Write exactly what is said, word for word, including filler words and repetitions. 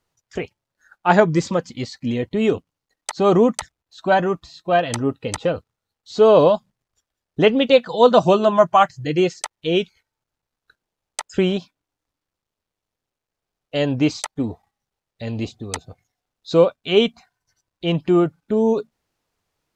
three. I hope this much is clear to you. So, root, square root, square and root cancel. So, let me take all the whole number parts, that is eight, three and this two and this two also. So, eight into two